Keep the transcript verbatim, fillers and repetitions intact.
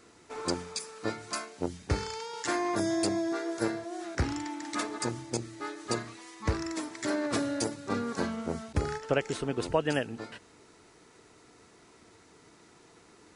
Rekli su mi, gospodine,